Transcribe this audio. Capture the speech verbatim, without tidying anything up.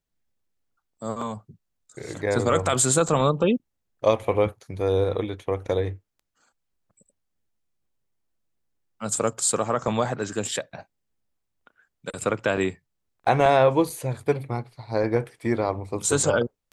اه. أنت جامد اتفرجت على والله. مسلسلات رمضان طيب؟ اه اتفرجت. انت قول لي اتفرجت على ايه؟ انا اتفرجت الصراحه رقم واحد اشغال شقه، ده اتفرجت عليه. انا بص هختلف معاك في حاجات كتير على المسلسل مسلسل ده.